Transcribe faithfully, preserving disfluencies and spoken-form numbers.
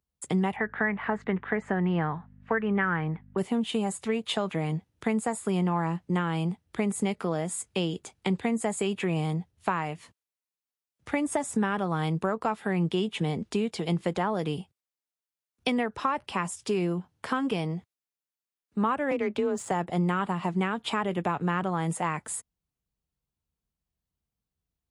and met her current husband Chris O'Neill, forty-nine, with whom she has three children, Princess Leonora, nine, Prince Nicholas, eight, and Princess Adrienne, five. Princess Madeleine broke off her engagement due to infidelity. In their podcast duo, Kungan, moderator duo Seb and Nada have now chatted about Madeleine's ex,